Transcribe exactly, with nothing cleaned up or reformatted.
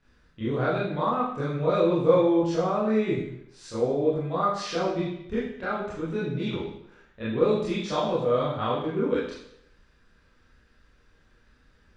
You hadn't marked them well, though, Charlie, so the marks shall be picked out with a needle, and we'll teach Oliver how to do it.